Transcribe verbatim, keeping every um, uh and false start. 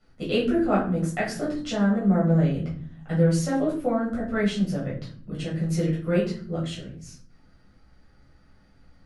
The apricot makes excellent jam and marmalade, and there are several foreign preparations of it, which are considered great luxuries.